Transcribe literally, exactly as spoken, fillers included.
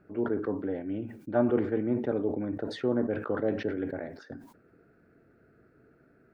ridurre i problemi, dando riferimenti alla documentazione per correggere le carenze.